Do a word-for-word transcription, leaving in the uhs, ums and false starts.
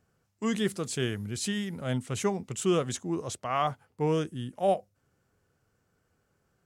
Udgifter til medicin og inflation betyder, at vi skal ud og spare både i år